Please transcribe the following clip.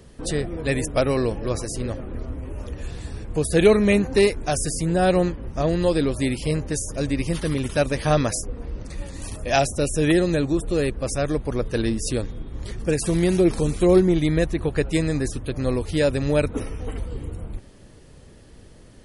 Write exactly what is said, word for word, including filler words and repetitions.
Le disparó, lo, lo asesinó. Posteriormente asesinaron a uno de los dirigentes, al dirigente militar de Hamas. Hasta se dieron el gusto de pasarlo por la televisión, presumiendo el control milimétrico que tienen de su tecnología de muerte.